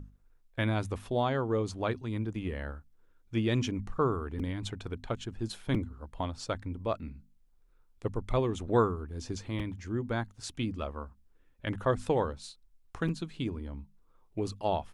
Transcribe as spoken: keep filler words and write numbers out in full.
and as the flyer rose lightly into the air, the engine purred in answer to the touch of his finger upon a second button. The propellers whirred as his hand drew back the speed lever, and Carthoris, Prince of Helium, was off